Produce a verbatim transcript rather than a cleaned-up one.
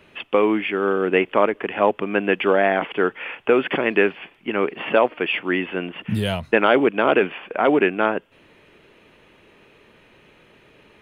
exposure, or they thought it could help them in the draft, or those kind of, you know, selfish reasons, yeah. then I would not have, I would have not